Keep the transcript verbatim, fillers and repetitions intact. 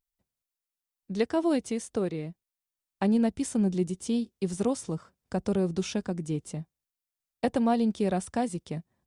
Для кого эти истории? Они написаны для детей и взрослых, которые в душе как дети. Это маленькие рассказики,